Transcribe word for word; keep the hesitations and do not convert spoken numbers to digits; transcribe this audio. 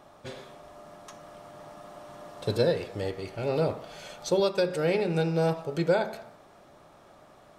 today, maybe. I don't know. So we'll let that drain and then uh, we'll be back.